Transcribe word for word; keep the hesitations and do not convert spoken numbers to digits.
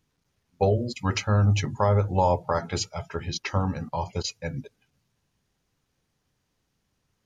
Bowles returned to private law practice after his term in office ended.